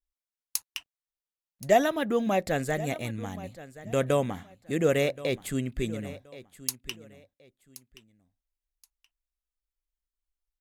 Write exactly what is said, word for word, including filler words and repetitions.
Dala maduong' mar Tanzania en mane? Dodoma, yudore e chuny pinyno.